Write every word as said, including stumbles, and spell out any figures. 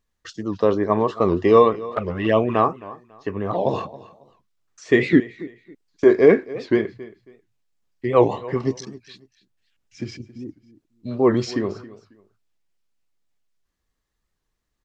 prostitutas, digamos, cuando el tío, cuando veía una, se ponía, oh, sí, sí, ¿eh? Sí, sí, oh, qué pecho. Sí, sí, sí. Buenísimo.